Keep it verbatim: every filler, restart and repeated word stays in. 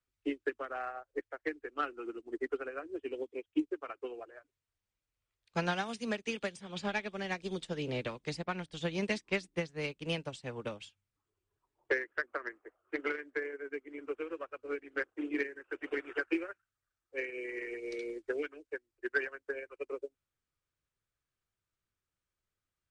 quince para esta gente más los de los municipios aledaños y luego otros quince para todo Baleares. Cuando hablamos de invertir pensamos ahora que poner aquí mucho dinero, que sepan nuestros oyentes que es desde quinientos euros. Exactamente, simplemente desde quinientos euros vas a poder invertir en este tipo de iniciativas, eh, que bueno, que previamente nosotros